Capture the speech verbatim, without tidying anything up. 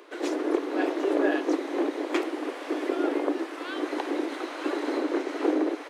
Imagine that.